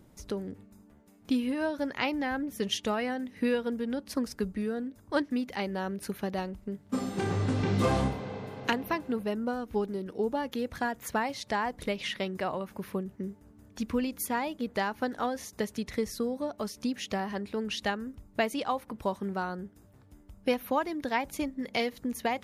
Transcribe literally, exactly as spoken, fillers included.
Die höheren Einnahmen sind Steuern, höheren Benutzungsgebühren und Mieteinnahmen zu verdanken. Anfang November wurden in Obergebra zwei Stahlblechschränke aufgefunden. Die Polizei geht davon aus, dass die Tresore aus Diebstahlhandlungen stammen, weil sie aufgebrochen waren. Wer vor dem dreizehnten elften